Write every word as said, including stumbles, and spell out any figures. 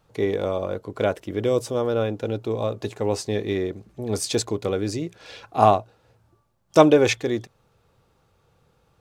taky jako krátký video, co máme na internetu a teďka vlastně i s Českou televizí. A tam jde veškerý